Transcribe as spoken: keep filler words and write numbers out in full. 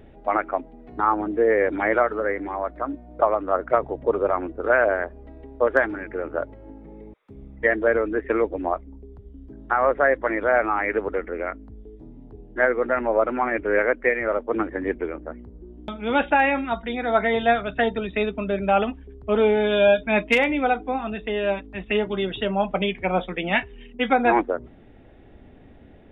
வணக்கம். நான் வந்து மயிலாடுதுறை மாவட்டம் தவளந்தார்கா குக்கூர் கிராமத்தில் விவசாயம் பண்ணிட்டு இருக்கேன் சார். என் பேர் வந்து செல்வகுமார். நான் விவசாய பணியில் நான் ஈடுபட்டுருக்கேன். மேற்கொண்டு நம்ம வருமானம் ஈட்டுறதுக்காக தேனீ வளர்ப்பு நான் செஞ்சுட்டு இருக்கேன் சார். விவசாயம் அப்படிங்கிற வகையில் விவசாய தொழில் செய்து கொண்டு இருந்தாலும் ஒரு தேனீ வளர்ப்பும் வந்து செய்யக்கூடிய விஷயமும் பண்ணிட்டு இருக்கிறதா சொல்றீங்க. இப்ப இந்த